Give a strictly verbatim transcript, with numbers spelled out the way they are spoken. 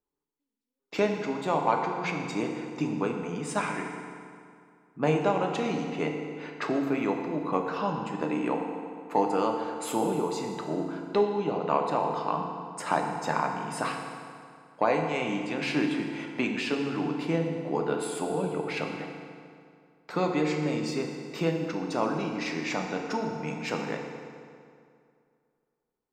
天主教把诸圣节定为弥撒日，每到了这一天，除非有不可抗拒的理由，否则所有信徒都要到教堂参加弥撒，怀念已经逝去并升入天国的所有圣人，特别是那些天主教历史上的著名圣人。